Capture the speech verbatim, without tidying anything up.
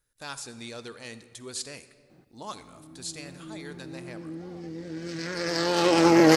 Fasten the other end to a stake, long enough to stand higher than the hammer.